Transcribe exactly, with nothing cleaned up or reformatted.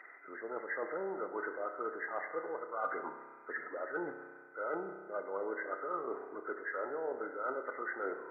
He was looking for something of which a doctor at the hospital had robbed him, as you imagine. Then, not knowing which doctor, looked at the Samuel and began at the first name.